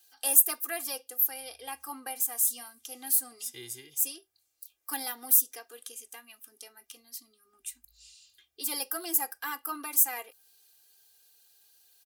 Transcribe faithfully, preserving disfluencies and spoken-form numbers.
este proyecto fue la conversación que nos une, sí, sí. ¿sí? Con la música, porque ese también fue un tema que nos unió mucho. Y yo le comienzo a, a conversar